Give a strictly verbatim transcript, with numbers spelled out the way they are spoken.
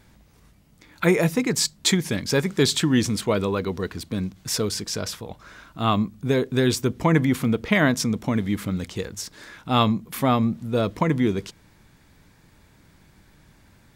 I, I think it's two things. I think there's two reasons why the Lego brick has been so successful. Um, there, there's the point of view from the parents and the point of view from the kids. Um, from the point of view of the kids,